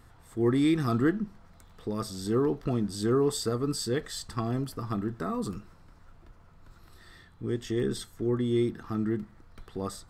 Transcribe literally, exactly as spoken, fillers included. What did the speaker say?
forty-eight hundred plus zero point zero seven six times the one hundred thousand, which is forty-eight hundred plus